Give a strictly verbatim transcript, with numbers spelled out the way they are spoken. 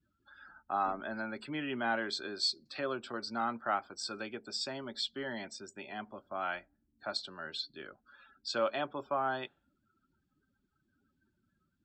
Um, and then the Community Matters is tailored towards nonprofits, so they get the same experience as the Amplify customers do. So Amplify